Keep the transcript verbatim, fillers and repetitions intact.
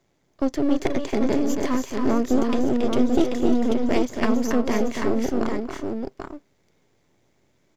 Automated attendance tasks logging and emergency cleaning requests are also done through mobile.